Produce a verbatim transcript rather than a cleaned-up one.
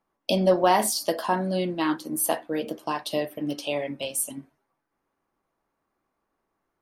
In the west, the Kunlun Mountains separate the plateau from the Tarim Basin.